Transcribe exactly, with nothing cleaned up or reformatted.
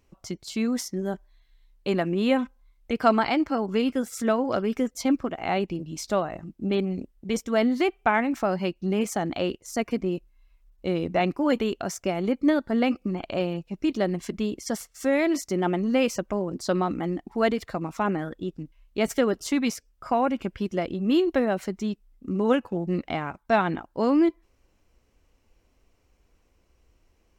til tyve sider eller mere. Det kommer an på, hvilket flow og hvilket tempo der er i din historie. Men hvis du er lidt bange for at hægte læseren af, så kan det øh, være en god idé at skære lidt ned på længden af kapitlerne, fordi så føles det, når man læser bogen, som om man hurtigt kommer fremad i den. Jeg skriver typisk korte kapitler i mine bøger, fordi målgruppen er børn og unge.